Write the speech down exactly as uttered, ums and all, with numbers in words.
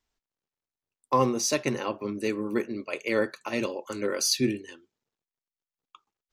On the second album they were written by Eric Idle under a pseudonym.